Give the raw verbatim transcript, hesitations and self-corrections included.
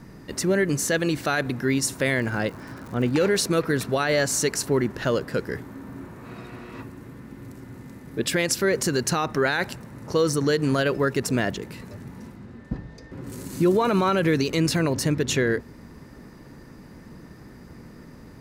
at two hundred seventy-five degrees Fahrenheit on a Yoder Smokers Y S six forty pellet cooker. But transfer it to the top rack, close the lid and let it work its magic. You'll want to monitor the internal temperature